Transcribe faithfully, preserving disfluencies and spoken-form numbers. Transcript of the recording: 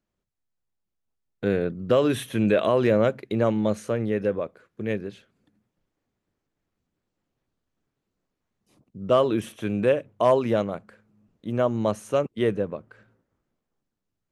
Ee, dal üstünde al yanak, inanmazsan ye de bak. Bu nedir? Dal üstünde al yanak. İnanmazsan ye de bak.